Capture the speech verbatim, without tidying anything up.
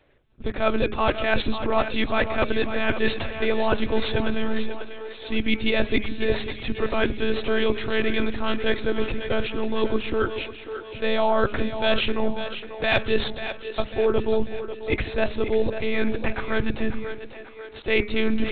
The Covenant Podcast is brought to you by Covenant Baptist Theological Seminary. C B T S exists to provide ministerial training in the context of a confessional local church. They are confessional, Baptist, affordable, accessible, and accredited. Stay tuned.